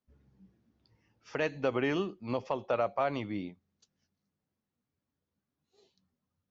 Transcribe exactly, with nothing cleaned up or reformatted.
Fred d'abril, no faltarà pa ni vi.